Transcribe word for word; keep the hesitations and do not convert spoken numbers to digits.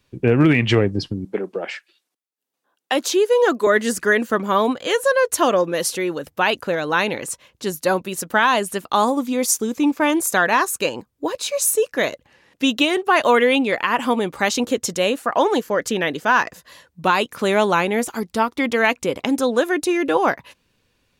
I really enjoyed this movie, Bitter Brush. Achieving a gorgeous grin from home isn't a total mystery with Bite Clear aligners. Just don't be surprised if all of your sleuthing friends start asking, what's your secret? Begin by ordering your at-home impression kit today for only fourteen ninety-five dollars. Bite Clear aligners are doctor-directed and delivered to your door.